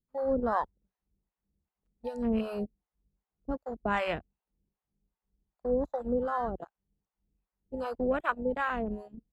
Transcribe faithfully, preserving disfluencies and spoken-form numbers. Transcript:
พูดหรอกยังไงถ้ากูไปอ่ะกูก็คงไม่รอดอ่ะยังไงกูก็ทำไม่ได้อะมึง